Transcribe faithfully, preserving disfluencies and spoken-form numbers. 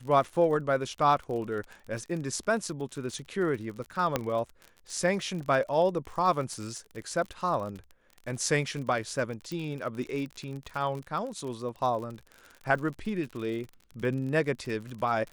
brought forward by the stadtholder as indispensable to the security of the Commonwealth, sanctioned by all the provinces except Holland, and sanctioned by seventeen of the eighteen town councils of Holland, had repeatedly been negatived by